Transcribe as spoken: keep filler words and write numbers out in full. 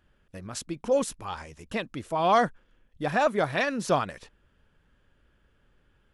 They must be close by. They can't be far. You have your hands on it.